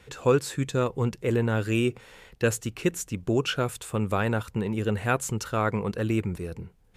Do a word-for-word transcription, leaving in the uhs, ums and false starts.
Holzhüter und Elena Reh, dass die Kids die Botschaft von Weihnachten in ihren Herzen tragen und erleben werden.